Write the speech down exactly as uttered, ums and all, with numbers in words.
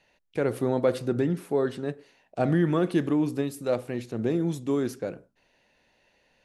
Cara, foi uma batida bem forte, né? A minha irmã quebrou os dentes da frente também, os dois, cara.